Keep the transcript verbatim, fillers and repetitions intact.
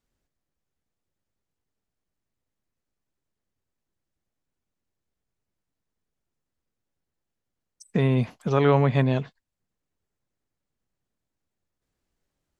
Sí, es algo muy genial.